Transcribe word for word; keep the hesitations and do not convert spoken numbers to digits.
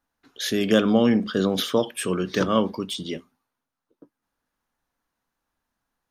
C'est également une présence forte sur le terrain au quotidien.